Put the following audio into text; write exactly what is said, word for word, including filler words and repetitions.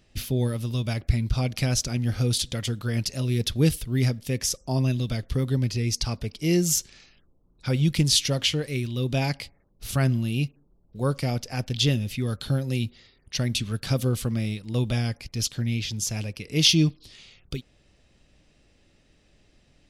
Four of the Low Back Pain Podcast. I'm your host, Doctor Grant Elliott with Rehab Fix online low back program, and today's topic is how you can structure a low back friendly workout at the gym if you are currently trying to recover from a low back disc herniation sciatica issue, but